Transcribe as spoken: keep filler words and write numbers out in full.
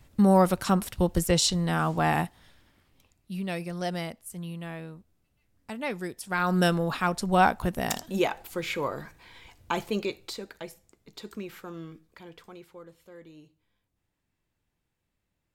more of a comfortable position now where you know your limits and you know, I don't know, routes around them or how to work with it? Yeah, for sure. I think it took I it took me from kind of twenty-four to thirty